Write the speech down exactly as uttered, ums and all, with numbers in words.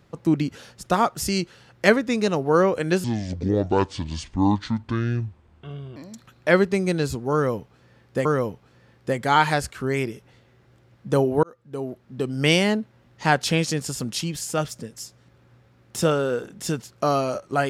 through the stop. See, everything in the world, and this is going back to the spiritual theme. Mm. Everything in this world, that world that God has created, the work, the the man had changed into some cheap substance to to uh like.